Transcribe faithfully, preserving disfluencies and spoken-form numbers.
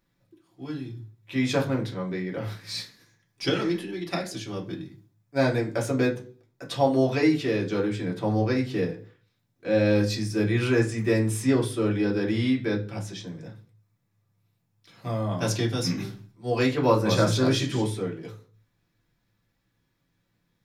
خوبه دیگه که هیچ وقت نمیتونم بگیرم. چرا میتونی بگی تکسشو باید بدی؟ نه نه اصلا به تا موقعی که جالبش اینه تا موقعی که چیز داری رزیدنسی استرالیا داری به پسش نمیدن. ها پس کی پس میدن؟ موقعی که بازنشسته بشی تو استرالیا.